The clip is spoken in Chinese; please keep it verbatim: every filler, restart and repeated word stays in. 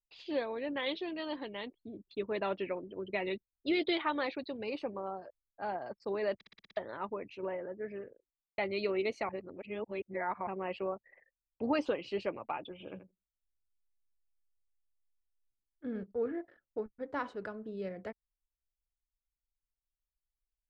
是，我觉得男生真的很难体体会到这种，我就感觉，因为对他们来说就没什么呃所谓的等啊或者之类的，就是感觉有一个小的怎么是回忆，然后他们来说不会损失什么吧，就是嗯，我是我是大学刚毕业，但